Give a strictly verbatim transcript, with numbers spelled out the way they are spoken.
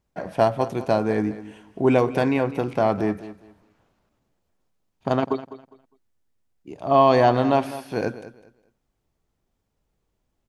في فترة اعدادي، ولو تانية وتالتة اعدادي. فانا كنت اه يعني انا في